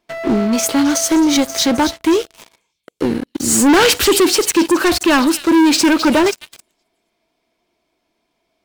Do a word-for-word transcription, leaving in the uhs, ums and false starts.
Myslela jsem, že třeba ty? Znáš přece všechny kuchařky a hospodyně široko daleko?